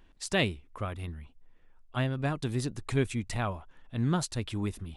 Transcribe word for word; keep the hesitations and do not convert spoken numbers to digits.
"Stay," cried Henry. "I am about to visit the Curfew Tower, and must take you with me."